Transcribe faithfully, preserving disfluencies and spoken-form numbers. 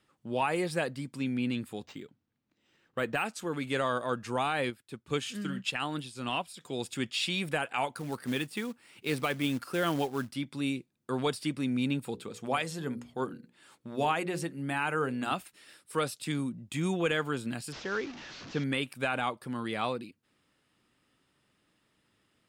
Why is that deeply meaningful to you? Right? That's where we get our, our drive to push mm-hmm. through challenges and obstacles to achieve that outcome we're committed to, is by being clear on what we're deeply or what's deeply meaningful to us. Why is it important? Why does it matter enough for us to do whatever is necessary to make that outcome a reality?